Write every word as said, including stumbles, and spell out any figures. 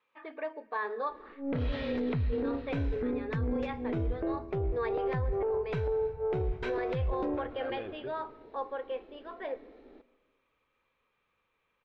Estoy preocupando y no sé si mañana voy a salir o no, si no ha llegado ese momento. No ha llegado, o porque me sigo, o porque sigo pensando.